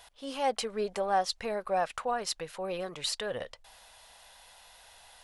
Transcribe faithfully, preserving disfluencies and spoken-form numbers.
He had to read the last paragraph twice before he understood it.